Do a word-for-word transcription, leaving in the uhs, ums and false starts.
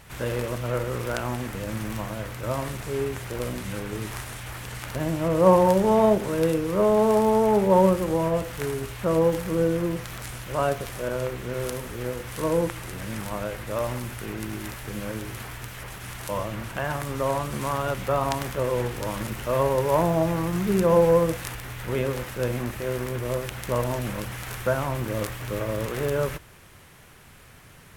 Sailing around in my comfy canoe. Sing a roll away, roll o'er the water so blue. Like a feather will float in my comfy canoe. One hand on my bound toe, one toe on the oar. We'll sing to the song of sound of the river.